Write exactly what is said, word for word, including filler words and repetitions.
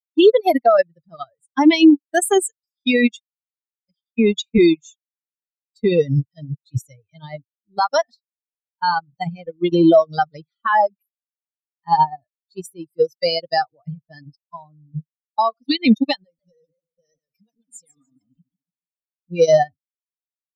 He even had to go over the pillows. I mean, this is huge, huge, huge turn in Jessie, and I love it. Um, they had a really long, lovely hug. Uh, Jessie feels bad about what happened on... Oh, because we didn't even talk about the, the, the commitment ceremony, where